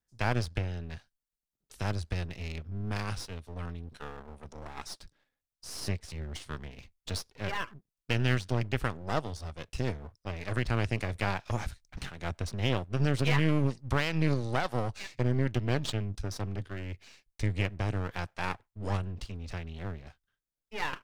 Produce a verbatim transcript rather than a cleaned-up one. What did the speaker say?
that has been that has been a massive learning curve over the last six years for me. Just yeah. Uh, and there's like different levels of it too. Like every time I think I've got, oh, I've kind of got this nailed, then there's a yeah. new, brand new level and a new dimension to some degree to get better at that one teeny tiny area. Yeah,